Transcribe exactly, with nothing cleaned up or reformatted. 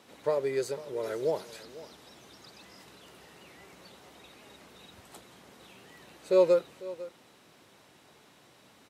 probably isn't what I want. So that, so that